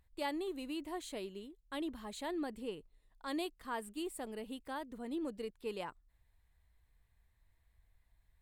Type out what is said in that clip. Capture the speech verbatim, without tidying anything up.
त्यांनी विविध शैली आणि भाषांमध्ये अनेक खाजगी संग्रहिका ध्वनिमुद्रित केल्या.